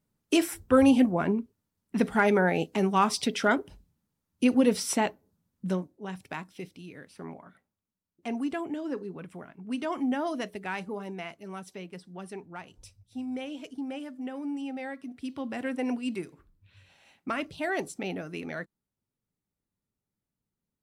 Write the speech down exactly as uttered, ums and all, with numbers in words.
If Bernie had won the primary and lost to Trump, it would have set the left back fifty years or more. And we don't know that we would have won. We don't know that the guy who I met in Las Vegas wasn't right. He may he may have known the American people better than we do. My parents may know the American